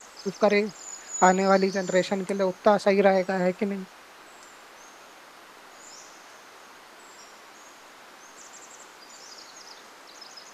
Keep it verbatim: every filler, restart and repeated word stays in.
करे आने वाली जनरेशन के लिए उतना सही रहेगा, है कि नहीं?